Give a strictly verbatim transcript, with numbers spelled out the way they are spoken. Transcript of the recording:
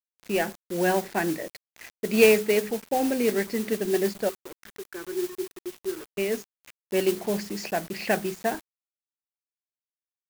well funded. The D A has therefore formally written to the Minister of Government and International Affairs, Velinkosi Hlabisa,